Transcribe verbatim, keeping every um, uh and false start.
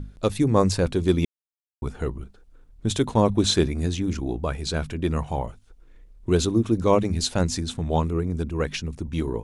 A few months after Vivian with Herbert, Mister Clark was sitting as usual by his after-dinner hearth, resolutely guarding his fancies from wandering in the direction of the bureau.